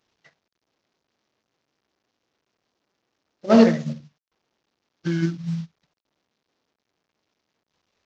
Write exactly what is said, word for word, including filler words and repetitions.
समझ रहे हैं?